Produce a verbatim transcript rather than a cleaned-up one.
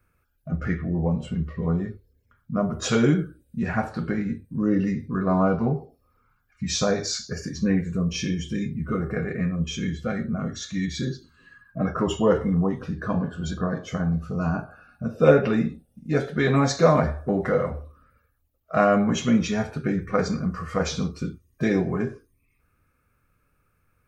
and people will want to employ you. Number two, you have to be really reliable. If you say it's, if it's needed on Tuesday, you've got to get it in on Tuesday, no excuses. And of course, working in weekly comics was a great training for that. And thirdly, you have to be a nice guy or girl, um, which means you have to be pleasant and professional to deal with.